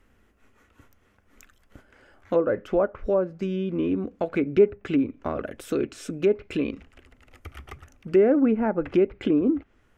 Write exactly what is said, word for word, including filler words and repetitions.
All right, what was the name? Okay, get clean. All right, so it's get clean. There we have a get clean.